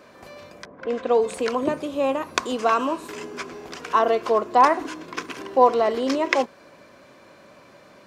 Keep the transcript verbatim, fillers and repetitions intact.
Introducimos la tijera y vamos a recortar por la línea con